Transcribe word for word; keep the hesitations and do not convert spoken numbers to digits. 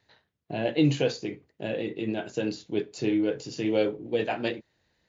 uh, interesting uh, in, in that sense, with to uh, to see where where that may